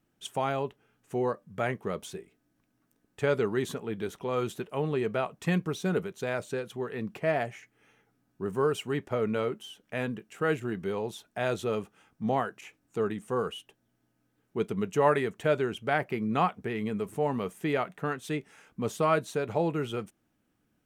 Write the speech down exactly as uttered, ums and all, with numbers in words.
filed for bankruptcy. Tether recently disclosed that only about ten percent of its assets were in cash, reverse repo notes, and treasury bills as of March thirty-first. With the majority of Tether's backing not being in the form of fiat currency, Mossad said holders of